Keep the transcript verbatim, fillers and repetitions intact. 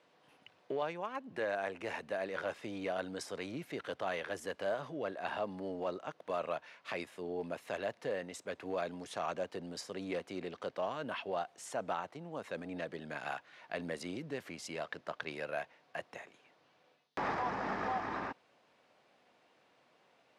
ويعد الجهد الإغاثي المصري في قطاع غزة هو الأهم والأكبر، حيث مثلت نسبة المساعدات المصرية للقطاع نحو سبعة وثمانين بالمئة. المزيد في سياق التقرير التالي.